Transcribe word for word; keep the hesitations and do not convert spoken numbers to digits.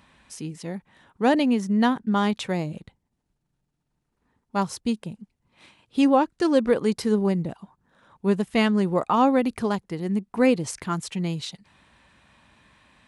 Caesar, running is not my trade. While speaking, he walked deliberately to the window, where the family were already collected in the greatest consternation.